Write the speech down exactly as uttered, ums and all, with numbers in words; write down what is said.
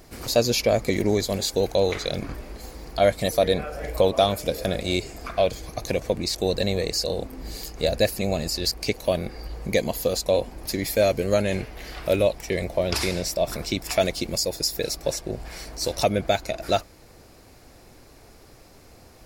Because as a striker, you'd always want to score goals, and I reckon if I didn't go down for the penalty, I, would, I could have probably scored anyway. So, yeah, I definitely wanted to just kick on and get my first goal. To be fair, I've been running a lot during quarantine and stuff and keep trying to keep myself as fit as possible. So coming back at like